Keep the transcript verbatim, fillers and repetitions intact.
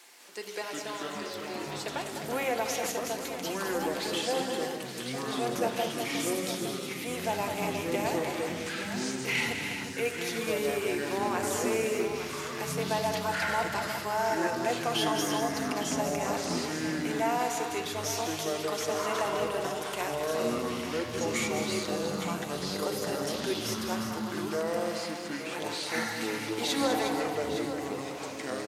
De libération de, je sais pas. Oui, alors ça, c'est un tout petit groupe de jeunes, jeunes apatisés qui vivent à la réalité et qui vont assez, assez maladroitement parfois mettre en chanson toute la saga. Et là, c'était une chanson qui concernait l'année quatre-vingt-quatre et ils essayaient de refaire un petit peu l'histoire pour nous. Voilà. Ils jouent avec nous.